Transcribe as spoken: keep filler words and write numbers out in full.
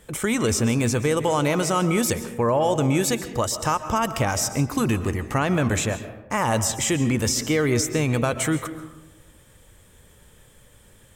Free listening is available on Amazon Music for all the music plus top podcasts included with your Prime membership. Ads shouldn't be the scariest thing about true crime.